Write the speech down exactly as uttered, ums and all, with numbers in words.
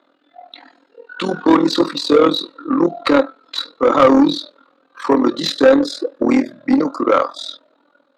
Two police officers look at a house from a distance with binoculars.